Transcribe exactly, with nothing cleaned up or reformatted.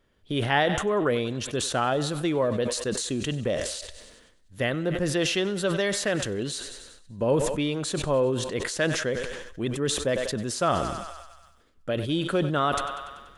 He had to arrange the size of the orbits that suited best, then the positions of their centers, both being supposed eccentric with respect to the Sun. But he could not